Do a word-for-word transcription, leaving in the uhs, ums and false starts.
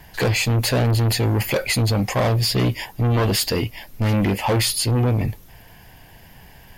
Discussion turns into reflections on privacy and modesty, namely of hosts and women.